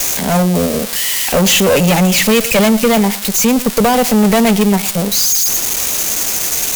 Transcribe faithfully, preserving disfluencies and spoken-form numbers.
او او شو يعني شويه كلام كده محطوطين، كنت بعرف ان ده نجيب محفوظ.